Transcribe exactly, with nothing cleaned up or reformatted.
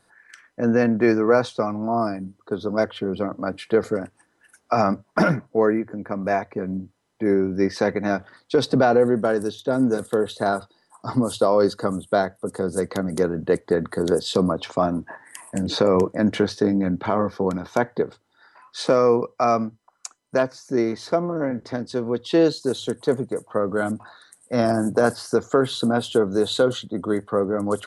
and then do the rest online because the lectures aren't much different. Um, or you can come back and do the second half. Just about everybody that's done the first half almost always comes back because they kind of get addicted because it's so much fun and so interesting and powerful and effective. So um, that's the summer intensive, which is the certificate program. And that's the first semester of the associate degree program, which